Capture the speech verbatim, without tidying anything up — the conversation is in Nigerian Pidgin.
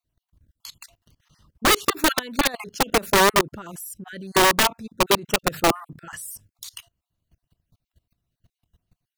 Which one for Nigeria dey chop eforo pass? Na the Yoruba people wey dey chop eforo pass.